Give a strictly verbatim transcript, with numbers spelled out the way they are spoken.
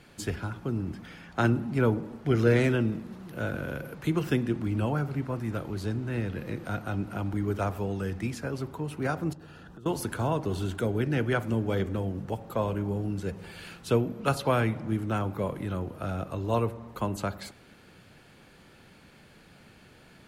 It happened, and you know we're learning. Uh, people think that we know everybody that was in there, and, and we would have all their details. Of course, we haven't. Because all the car does is go in there. We have no way of knowing what car, who owns it. So that's why we've now got you know uh, a lot of contacts.